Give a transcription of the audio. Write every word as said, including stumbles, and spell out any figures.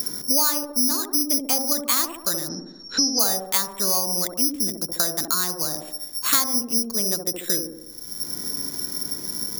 Why, not even Edward Ashburnham, who was, after all, more intimate with her than I was, had an inkling of the truth.